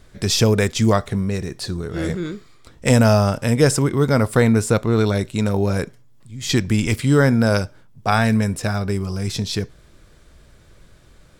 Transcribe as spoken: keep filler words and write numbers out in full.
to show that you are committed to it, right? Mm-hmm. And uh, and I guess we're going to frame this up really like, you know what, you should be, if you're in the buying mentality relationship,